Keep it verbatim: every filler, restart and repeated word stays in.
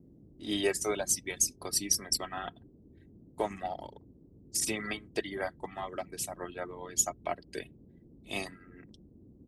Y esto de la ciberpsicosis me suena como, sí me intriga cómo habrán desarrollado esa parte en